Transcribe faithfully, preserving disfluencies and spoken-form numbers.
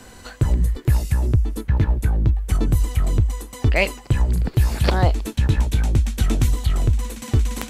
Okay. Alright.